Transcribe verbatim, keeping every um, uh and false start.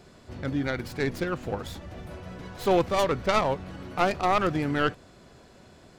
and the United States Air Force. So without a doubt, I honor the American